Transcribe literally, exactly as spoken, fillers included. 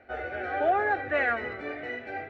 Four of them.